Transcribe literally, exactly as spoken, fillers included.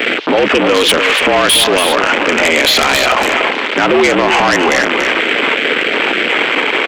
Both of those are far slower than A S I O. Now that we have our hardware,